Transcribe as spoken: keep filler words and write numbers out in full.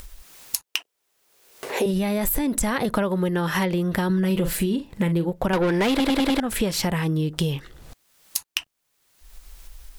Yaya Center ikoragwo mwena wa Hurlingham, Nairobi, na nĩ gũkoragwo na biacara nyingĩ.